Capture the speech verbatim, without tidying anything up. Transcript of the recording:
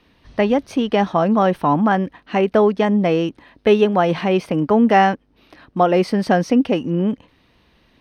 第一次嘅海外訪問係到印尼，被認為係成功嘅。莫里遜上星期五